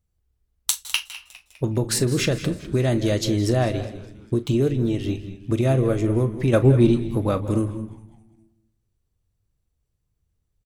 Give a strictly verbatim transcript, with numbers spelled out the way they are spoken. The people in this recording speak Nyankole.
Obubokisi bushatu bw'erangi ya kinzaari butiire orunyiriri buri aha rubaju rw'obupiira bubiri obwa bururu.